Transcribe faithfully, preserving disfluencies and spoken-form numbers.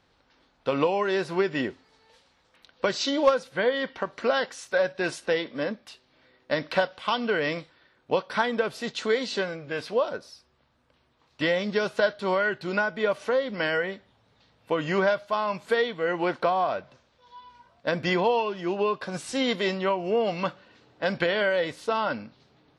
The Lord is with you." But she was very perplexed at this statement and kept pondering what kind of situation this was. The angel said to her, "Do not be afraid, Mary, for you have found favor with God. And behold, you will conceive in your womb and bear a son,